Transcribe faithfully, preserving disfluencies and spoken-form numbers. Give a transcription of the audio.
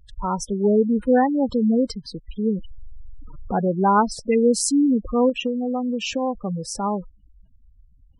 passed away before any of the natives appeared, but at last they were seen approaching along the shore from the south.